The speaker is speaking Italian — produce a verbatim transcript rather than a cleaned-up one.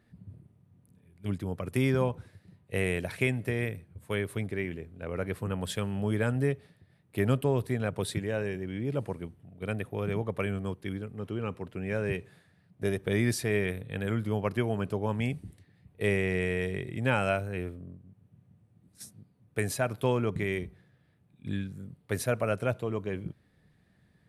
el último partido, eh, la gente, fue, fue increíble. La verdad que fue una emoción muy grande, que no todos tienen la posibilidad de, de vivirla, porque grandes jugadores de Boca para ellos no tuvieron, no tuvieron la oportunidad de, de despedirse en el último partido como me tocó a mí. Eh, y nada, eh, pensar todo lo que, pensar para atrás todo lo que